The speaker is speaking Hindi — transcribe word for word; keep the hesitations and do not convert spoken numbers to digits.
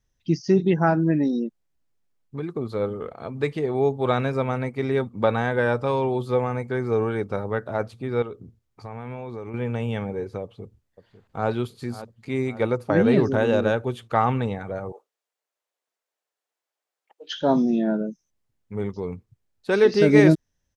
किसी भी हाल में नहीं है। बिल्कुल सर, अब देखिए वो पुराने जमाने के लिए बनाया गया था और उस जमाने के लिए जरूरी था, बट आज की जर समय में वो जरूरी नहीं है मेरे हिसाब से। आज उस चीज की गलत फायदा नहीं ही है उठाया जा जरूरी। रहा है, कुछ काम नहीं आ रहा है वो। कुछ काम नहीं आ रहा। बिल्कुल। चलिए इस ठीक है।